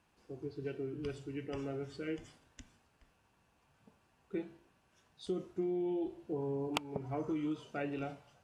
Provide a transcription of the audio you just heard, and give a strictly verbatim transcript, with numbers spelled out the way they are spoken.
Okay, so that will just visit on my website. Okay, so to um, how to use FileZilla.